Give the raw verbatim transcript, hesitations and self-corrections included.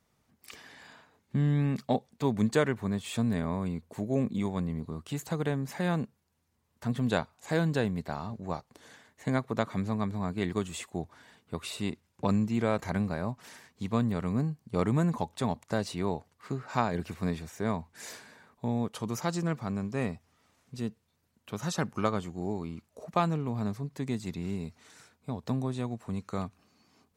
음, 어, 또 문자를 보내주셨네요. 이 구공이오 번님이고요. 키스타그램 사연 당첨자, 사연자입니다. 우와. 생각보다 감성감성하게 읽어주시고 역시 원디라 다른가요? 이번 여름은 여름은 걱정 없다지요. 흐하 이렇게 보내주셨어요. 어, 저도 사진을 봤는데 이제 저 사실 잘 몰라가지고 이 코바늘로 하는 손뜨개질이 어떤 거지 하고 보니까